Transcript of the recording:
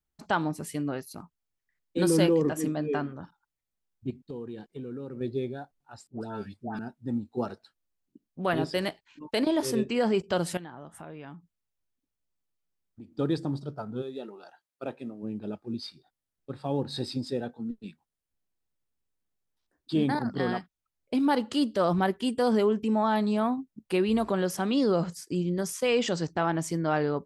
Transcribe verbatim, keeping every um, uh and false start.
estamos haciendo eso. No sé qué estás inventando. Llega, Victoria, el olor me llega hasta la ventana de mi cuarto. Bueno, tenés, tenés los sentidos distorsionados, Fabio. Victoria, estamos tratando de dialogar para que no venga la policía. Por favor, sé sincera conmigo. ¿Quién Nada. compró la... Es Marquitos, Marquitos de último año, que vino con los amigos y no sé, ellos estaban haciendo algo.